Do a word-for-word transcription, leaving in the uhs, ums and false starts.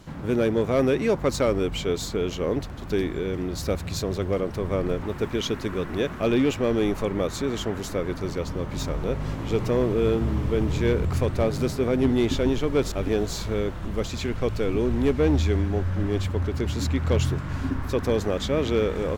Wynajmowany i opłacany przez rząd. Tutaj stawki są zagwarantowane na te pierwsze tygodnie, ale już mamy informację, zresztą w ustawie to jest jasno opisane, że to będzie kwota zdecydowanie mniejsza niż obecnie, a więc właściciel hotelu nie będzie mógł mieć pokrytych wszystkich kosztów. Co to oznacza? Że